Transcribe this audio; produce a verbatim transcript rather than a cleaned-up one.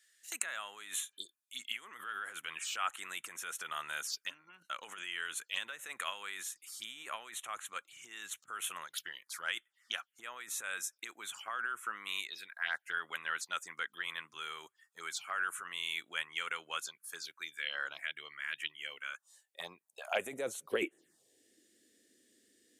I think I always, Ewan McGregor has been shockingly consistent on this mm-hmm. uh, over the years, and I think always, he always talks about his personal experience, right? Yeah. He always says, it was harder for me as an actor when there was nothing but green and blue. It was harder for me when Yoda wasn't physically there, and I had to imagine Yoda. And I think that's great.